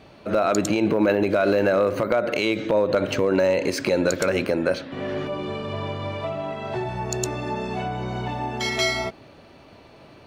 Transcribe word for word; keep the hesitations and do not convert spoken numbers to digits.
अभी तीन पाव मैंने निकाल लेना है और फ़कत एक पाव तक छोड़ना है इसके अंदर, कढ़ाई के अंदर।